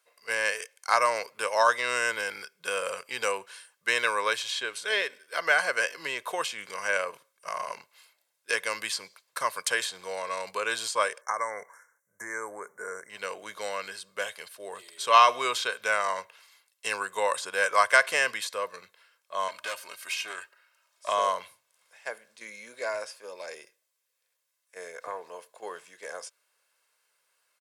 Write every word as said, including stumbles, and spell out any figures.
Man, I don't the arguing and the you know being in relationships. They, I mean, I haven't. I mean, of course you're gonna have um, there gonna be some confrontation going on, but it's just like I don't deal with the you know we going this back and forth. So I will shut down in regards to that. Like I can be stubborn, um, definitely for sure. So um, have do you guys feel like? And I don't know, of course, if you can answer.